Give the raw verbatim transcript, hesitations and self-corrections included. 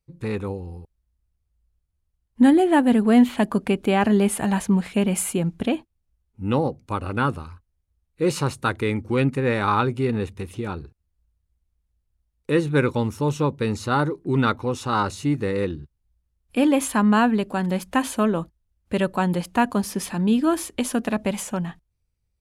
Pero... ¿No le da vergüenza coquetearles a las mujeres siempre? No, para nada. Es hasta que encuentre a alguien especial. Es vergonzoso pensar una cosa así de él. Él es amable cuando está solo, pero cuando está con sus amigos es otra persona.